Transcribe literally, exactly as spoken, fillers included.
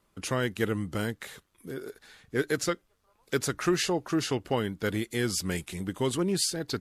try and get him back. It, it's a it's a crucial, crucial point that he is making, because when you set a